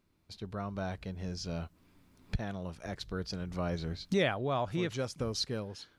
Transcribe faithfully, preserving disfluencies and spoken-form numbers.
Mister Brownback and his uh, panel of experts and advisors. Yeah, well, he for just those skills.